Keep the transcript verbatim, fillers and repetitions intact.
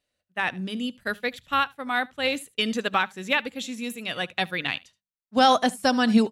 that mini Perfect pot from our place into the boxes. Yeah, because she's using it like every night. Well, as someone who